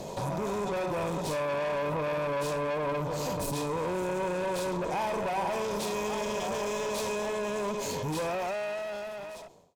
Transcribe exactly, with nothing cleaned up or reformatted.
أربعين